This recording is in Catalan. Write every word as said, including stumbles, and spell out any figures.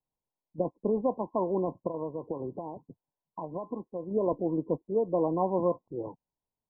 Després de passar algunes proves de qualitat, es va procedir a la publicació de la nova versió.